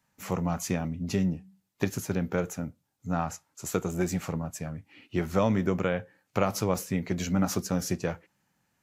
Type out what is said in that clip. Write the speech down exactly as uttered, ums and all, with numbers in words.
informáciami denne. tridsaťsedem percent z nás sa stretá s dezinformáciami. Je veľmi dobré pracovať s tým, keď už sme na sociálnych sieťach,